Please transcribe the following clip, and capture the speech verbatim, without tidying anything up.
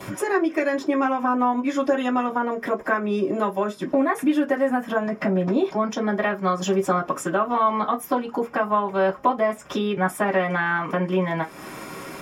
Ceramikę ręcznie malowaną, biżuterię malowaną kropkami, nowość. U nas biżuterię z naturalnych kamieni. Łączymy drewno z żywicą epoksydową, od stolików kawowych, po deski, na sery, na wędliny. Na...